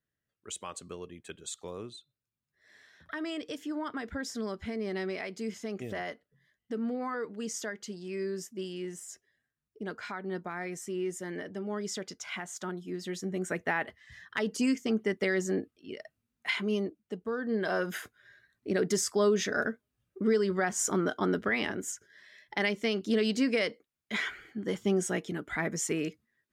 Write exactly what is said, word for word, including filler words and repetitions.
responsibility to disclose? I mean, if you want my personal opinion, I mean, I do think yeah. that the more we start to use these, you know, cognitive biases, and the more you start to test on users and things like that, I do think that there isn't, I mean, the burden of, you know, disclosure really rests on the, on the brands. And I think, you know, you do get the things like, you know, privacy